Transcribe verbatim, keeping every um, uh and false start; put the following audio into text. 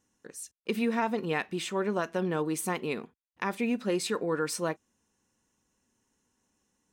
If you haven't yet, be sure to let them know we sent you. After you place your order, select